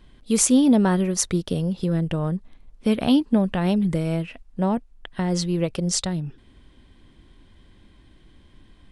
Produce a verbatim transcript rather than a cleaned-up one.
You see, in a manner of speaking, he went on, there ain't no time there, not as we reckons time.